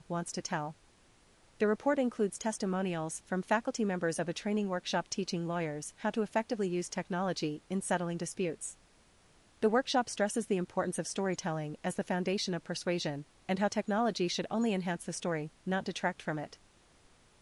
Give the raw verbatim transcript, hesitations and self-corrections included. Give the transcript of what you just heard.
wants to tell. The report includes testimonials from faculty members of a training workshop teaching lawyers how to effectively use technology in settling disputes. The workshop stresses the importance of storytelling as the foundation of persuasion, and how technology should only enhance the story, not detract from it.